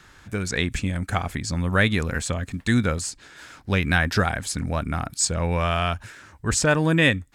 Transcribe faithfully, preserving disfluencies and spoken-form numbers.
those eight p.m. coffees on the regular, so I can do those late night drives and whatnot. So uh, we're settling in.